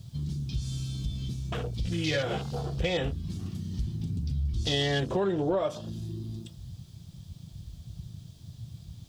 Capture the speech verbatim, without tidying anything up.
the uh, pan, and according to Russ,